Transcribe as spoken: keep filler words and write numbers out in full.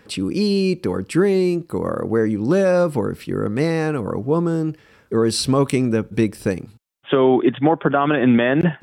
to eat or drink or where you live or if you're a man or a woman, or is smoking the big thing? So it's more predominant in men.